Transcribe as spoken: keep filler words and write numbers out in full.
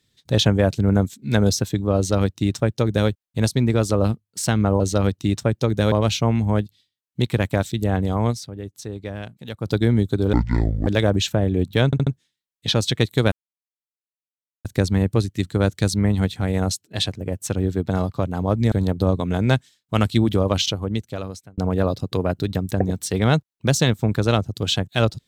teljesen véletlenül nem, nem összefüggve azzal, hogy ti itt vagytok, de hogy én ezt mindig azzal a szemmel azzal, hogy ti itt vagytok, de hogy olvasom, hogy mikre kell figyelni ahhoz, hogy egy cége gyakorlatilag önműködő legyen, vagy legalábbis fejlődjön, és az csak egy következmény, egy pozitív következmény, hogyha én azt esetleg egyszer a jövőben el akarnám adni, könnyebb dolgom lenne. Van, aki úgy olvassa, hogy mit kell ahhoz tennem, hogy eladhatóvá tudjam tenni a cégemet. Beszélni fogunk az eladhatóság, eladhatóság